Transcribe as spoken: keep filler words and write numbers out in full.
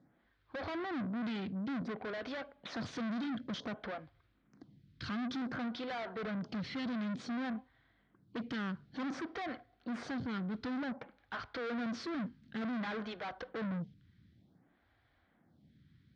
Horremen gure bi jokolariak sartzen diren ostatuan. Tranquil-tranquila beran kafearen entzinean, eta jantzuten izarra botoilak hartu honen zuen harin aldi bat onu.